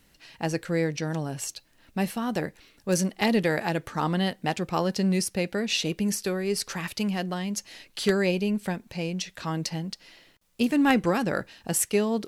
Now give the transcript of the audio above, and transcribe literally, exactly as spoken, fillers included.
As a career journalist, my father was an editor at a prominent metropolitan newspaper, shaping stories, crafting headlines, curating front-page content. Even my brother, a skilled